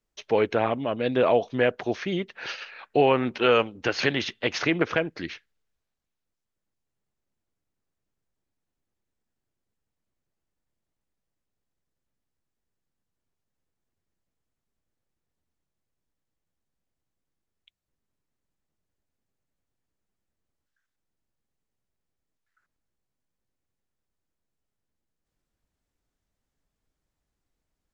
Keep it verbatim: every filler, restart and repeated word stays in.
Beute haben, am Ende auch mehr Profit. Und ähm, das finde ich extrem befremdlich.